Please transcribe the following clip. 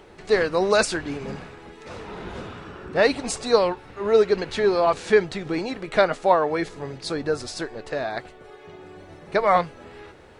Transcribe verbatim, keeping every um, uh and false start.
There, the lesser demon. Now you can steal a really good material off of him too, but you need to be kind of far away from him so he does a certain attack. Come on.